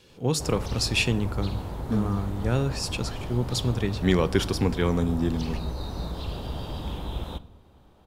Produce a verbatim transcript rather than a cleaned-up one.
Остров просвященника. Mm-hmm. а, я сейчас хочу его посмотреть. Мила, а ты что смотрела на неделе, может?